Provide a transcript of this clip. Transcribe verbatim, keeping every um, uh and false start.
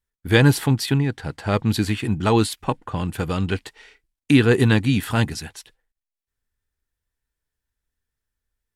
Wenn es funktioniert hat, haben sie sich in blaues Popcorn verwandelt, ihre Energie freigesetzt.